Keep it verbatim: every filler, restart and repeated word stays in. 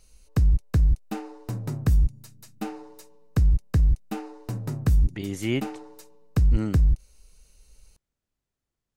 بيزيد. امم